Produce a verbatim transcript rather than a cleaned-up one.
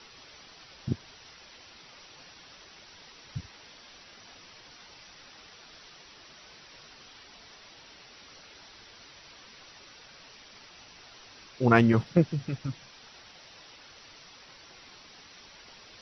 Un año.